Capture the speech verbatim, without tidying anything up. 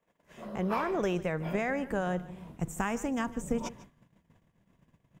And normally they're very good at sizing up a situation